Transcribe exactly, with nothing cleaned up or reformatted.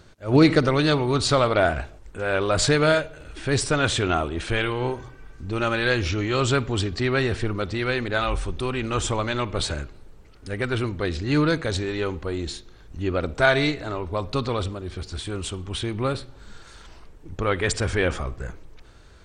Avui Catalunya ha volgut celebrar la seva festa nacional i fer-ho d'una manera joiosa, positiva i afirmativa i mirant al futur i no solament al passat. Aquest és un país lliure, quasi diria un país llibertari, en el qual totes les manifestacions són possibles, però aquesta feia falta.